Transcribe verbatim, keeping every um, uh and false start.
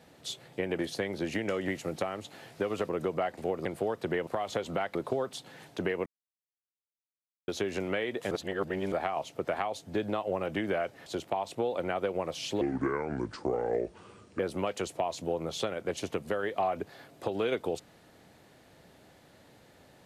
into these things. As you know, impeachment times, they was able to go back and forth and forth to be able to process back to the courts, to be able to decision made, and it's near being in the House. But the House did not want to do that as possible, and now they want to slow down the trial as much as possible in the Senate. That's just a very odd political